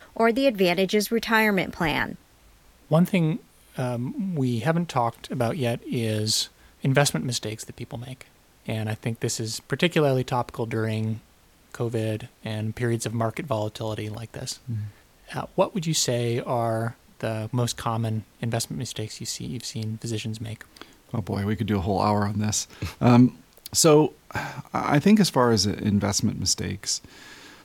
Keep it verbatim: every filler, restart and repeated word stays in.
or the Advantages retirement plan. One thing um, we haven't talked about yet is investment mistakes that people make. And I think this is particularly topical during COVID and periods of market volatility like this. Mm-hmm. Uh, what would you say are the most common investment mistakes you see, you've seen physicians make? Oh boy, we could do a whole hour on this. Um, so I think as far as investment mistakes,